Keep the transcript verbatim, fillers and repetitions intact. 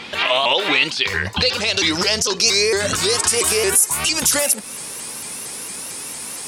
all winter. They can handle your rental gear, lift tickets, even transport.